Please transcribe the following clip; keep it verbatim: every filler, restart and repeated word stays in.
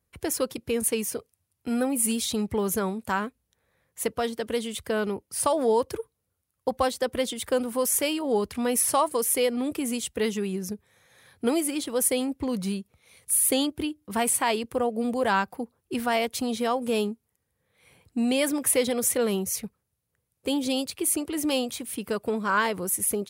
A pessoa que pensa isso, não existe implosão, tá? Você pode estar prejudicando só o outro, ou pode estar prejudicando você e o outro, mas só você, nunca existe prejuízo. Não existe você implodir. Sempre vai sair por algum buraco e vai atingir alguém, mesmo que seja no silêncio. Tem gente que simplesmente fica com raiva ou se sente